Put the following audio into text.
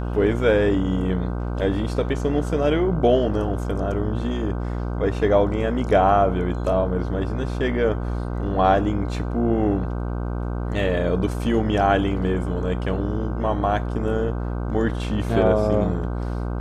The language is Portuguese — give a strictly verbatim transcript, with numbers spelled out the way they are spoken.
Pois é, e a gente tá pensando num cenário bom, né? Um cenário onde vai chegar alguém amigável e tal, mas imagina chega um alien tipo é, do filme Alien mesmo, né? Que é um, uma máquina mortífera, ah. assim, né?